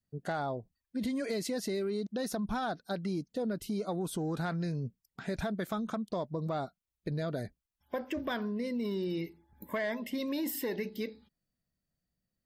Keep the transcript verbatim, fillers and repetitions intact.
กล่าววิทยุเอเชียเสรีได้สัมภาษณ์อดีตเจ้าหน้าที่อาวุโสท่านหนึ่งให้ท่านไปฟังคำตอบเบิ่งว่าเป็นแนวใดปัจจุบันนี้นี่แขวงที่มีเศรษฐกิจ